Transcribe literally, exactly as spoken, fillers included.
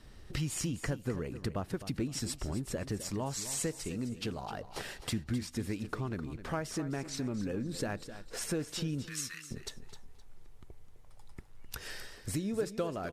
P C cut the rate by fifty basis points at its last sitting in July to boost the economy, pricing maximum loans at thirteen percent. The U S dollar